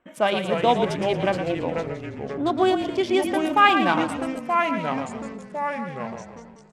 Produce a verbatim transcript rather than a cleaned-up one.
i wydobyć mnie prawdziwą. No bo ja przecież jestem fajna. Jestem fajna. Jestem fajna.